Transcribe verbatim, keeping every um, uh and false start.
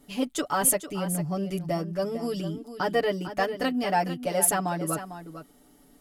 ಹೆಚ್ಚು ಆಸಕ್ತಿಯನ್ನು ಹೊಂದಿದ್ದ ಗಂಗೂಲಿ ಅದರಲ್ಲಿ ತಂತ್ರಜ್ಞರಾಗಿ ಕೆಲಸ ಮಾಡುವ